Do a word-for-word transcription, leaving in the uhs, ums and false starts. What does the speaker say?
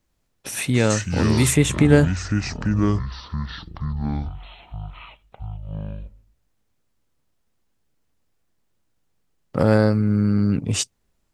Vier. Und wie viele Spiele? Wie viele Spiele? Ähm, ich